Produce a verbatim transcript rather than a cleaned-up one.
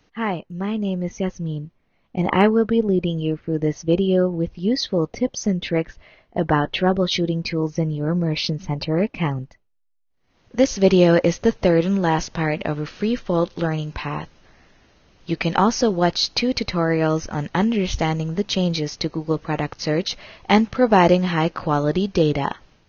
Hi, my name is Yasmin, and I will be leading you through this video with useful tips and tricks about troubleshooting tools in your Immersion Center account. This video is the third and last part of a free fault learning path. You can also watch two tutorials on understanding the changes to Google Product Search and providing high-quality data.